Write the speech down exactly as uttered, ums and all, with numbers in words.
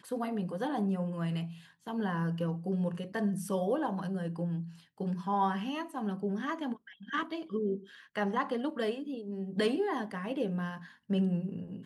xung quanh mình có rất là nhiều người này, xong là kiểu cùng một cái tần số là mọi người cùng cùng hò hét, xong là cùng hát theo một bài hát đấy. Ừ, cảm giác cái lúc đấy thì đấy là cái để mà mình